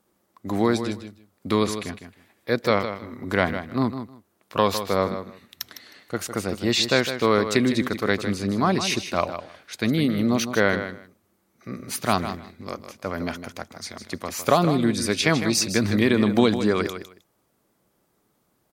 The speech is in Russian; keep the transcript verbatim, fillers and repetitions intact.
гвозди, доски. Это грань. Ну, просто, как сказать, я считаю, что те люди, которые этим занимались, считал, что они немножко странные. Вот, давай мягко так назовем. Типа, странные люди, зачем вы себе намеренно боль делаете?